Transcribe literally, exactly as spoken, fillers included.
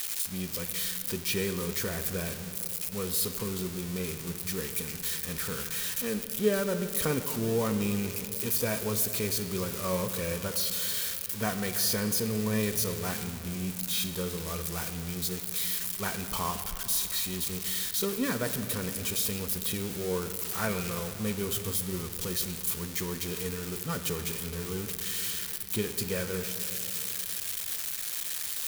like the J-Lo track that was supposedly made with Drake and, and her. And yeah, that'd be kind of cool. I mean, if that was the case, it'd be like, oh, okay, that's that makes sense in a way. It's a Latin beat. She does a lot of Latin music, Latin pop, excuse me. So yeah, that could be kind of interesting with the two. Or I don't know, maybe it was supposed to be a replacement for Georgia Interlude, not Georgia Interlude. Get it together.